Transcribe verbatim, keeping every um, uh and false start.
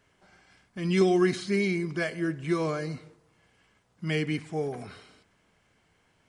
and you will receive that your joy may be full.